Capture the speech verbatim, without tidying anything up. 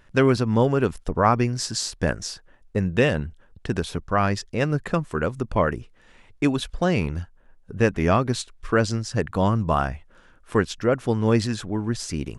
There was a moment of throbbing suspense, and then, to the surprise and the comfort of the party, it was plain that the august presence had gone by, for its dreadful noises were receding.